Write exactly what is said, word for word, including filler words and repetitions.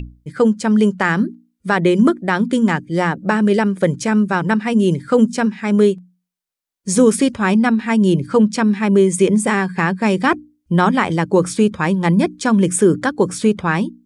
nghìn không trăm lẻ tám và đến mức đáng kinh ngạc là ba mươi lăm phần trăm vào năm hai nghìn không trăm hai mươi. Dù suy thoái năm hai nghìn không trăm hai mươi diễn ra khá gay gắt, nó lại là cuộc suy thoái ngắn nhất trong lịch sử các cuộc suy thoái.